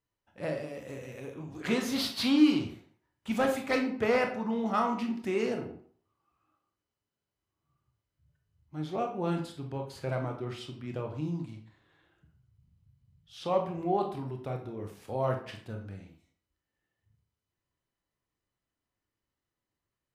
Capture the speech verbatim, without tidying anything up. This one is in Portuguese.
é, é, resistir, que vai ficar em pé por um round inteiro. Mas logo antes do boxeiro amador subir ao ringue, sobe um outro lutador, forte também.